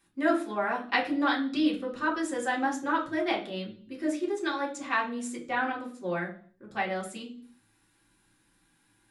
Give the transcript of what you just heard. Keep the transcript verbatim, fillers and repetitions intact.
No, Flora, I could not indeed, for Papa says I must not play that game, because he does not like to have me sit down on the floor, replied Elsie.